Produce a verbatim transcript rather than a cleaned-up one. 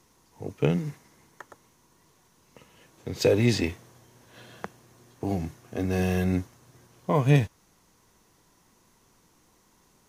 Open. It's that easy. Boom. And then, oh, hey.